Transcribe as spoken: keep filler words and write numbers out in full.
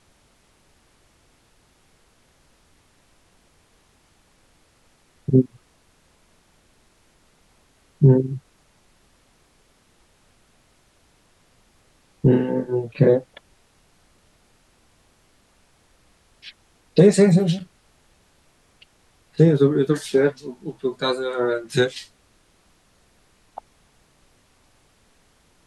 Hum, hum, hum, ok. Sim, sim, sim, sim. Sim, eu estou eu estou a perceber o, o que tu estás a dizer.